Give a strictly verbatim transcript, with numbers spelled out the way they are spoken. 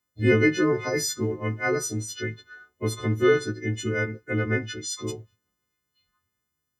The original high school on Allison Street was converted into an elementary school.